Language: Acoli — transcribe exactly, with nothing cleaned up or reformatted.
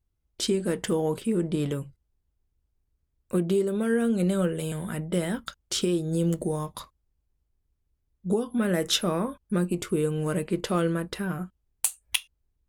tye ka tuko ki odilo. Odilo ma rangine olingo adek tye i nyim gwok. Gwok ma laco ma kitweyo ngute ki tol matar.